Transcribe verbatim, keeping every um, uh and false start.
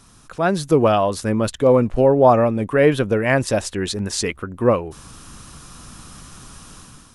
cleansed the wells, they must go and pour water on the graves of their ancestors in the sacred grove.